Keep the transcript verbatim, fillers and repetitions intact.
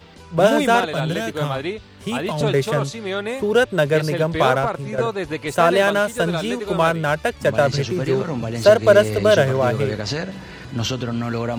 ब हज़ार पंद्रह खां ही फाउंडेशन सूरत नगर निगम पारां थींदड़ सालियाना संजीव कुमार नाटक चटाभेटी जो सरपरस्त बि रहियो आहे।